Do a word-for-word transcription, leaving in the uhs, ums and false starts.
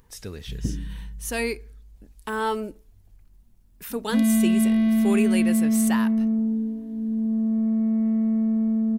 It's delicious. So um, for one season, forty litres of sap